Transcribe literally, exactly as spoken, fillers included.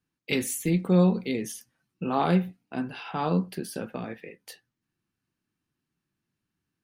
Its sequel is "Life and How to Survive It".